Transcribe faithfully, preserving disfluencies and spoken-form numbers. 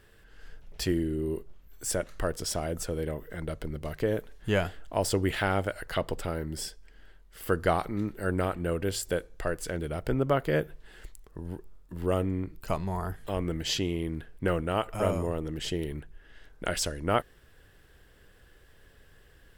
to set parts aside so they don't end up in the bucket. Yeah. Also, we have a couple times forgotten or not noticed that parts ended up in the bucket. R- run cut more on the machine. No, not run oh. more on the machine. Uh, sorry, not